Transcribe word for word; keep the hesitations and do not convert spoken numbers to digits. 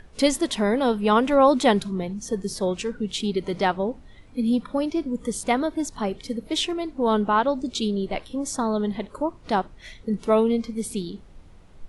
"'Tis the turn of yonder old gentleman," said the soldier who cheated the devil, and he pointed with the stem of his pipe to the fisherman who unbottled the genie that King Solomon had corked up and thrown into the sea.